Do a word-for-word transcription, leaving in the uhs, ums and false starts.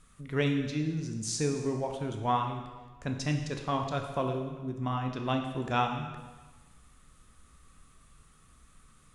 Granges and silver waters wide, content at heart I followed with my delightful guide.